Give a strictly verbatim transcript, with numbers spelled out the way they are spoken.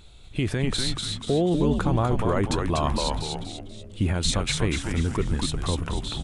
He thinks all will come out right at last. He has such faith in the goodness of Providence.